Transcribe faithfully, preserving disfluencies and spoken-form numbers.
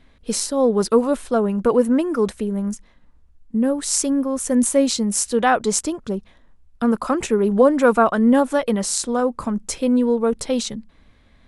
His soul was overflowing, but with mingled feelings. No single sensation stood out distinctly. On the contrary, one drove out another in a slow, continual rotation.